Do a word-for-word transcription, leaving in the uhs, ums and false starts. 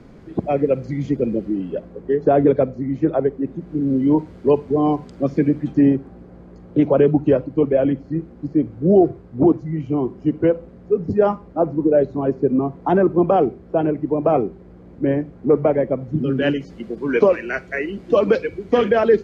Agel a dirigé comme dans le pays. Okay? C'est Agel qui a dirigé avec l'équipe Mouyo, l'opprend, l'ancien député Équadé Bouké, Tito Alexis, qui c'est gros, gros dirigeant du peuple. Je dis, on a dit que la nation haïtienne, Anel prend balle, c'est Anel qui prend balle. Mais l'autre bagaille qui a dit. Tolbe Alexis, qui peut le faire la caille. Tolbe Alexis.